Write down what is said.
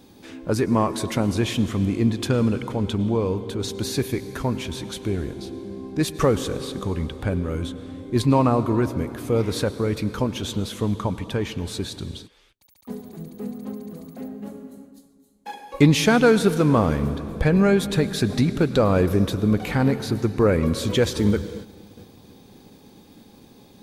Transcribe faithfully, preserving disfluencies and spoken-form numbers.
as it marks a transition from the indeterminate quantum world to a specific conscious experience. This process, according to Penrose, is non-algorithmic, further separating consciousness from computational systems. In Shadows of the Mind, Penrose takes a deeper dive into the mechanics of the brain, suggesting that